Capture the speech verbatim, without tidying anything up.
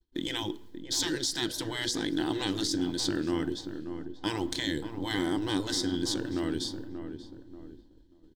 you know, certain steps to where it's like, no, I'm not listening to certain artists. I don't care where I'm not listening to certain artists.